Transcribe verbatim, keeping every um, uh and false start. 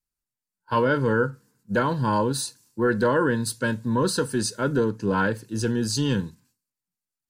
However, Downhouse, where Darwin spent most of his adult life, is a museum.